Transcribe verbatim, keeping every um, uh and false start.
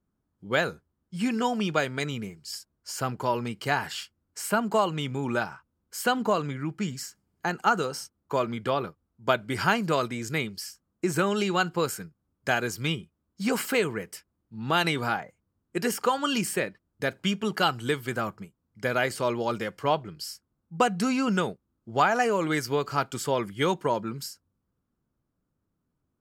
Well, you know me by many names. Some call me Cash, some call me Moolah, some call me Rupees, and others call me Dollar. But behind all these names is only one person. That is me, your favorite, Money Bhai. It is commonly said that people can't live without me, that I solve all their problems. But do you know, while I always work hard to solve your problems,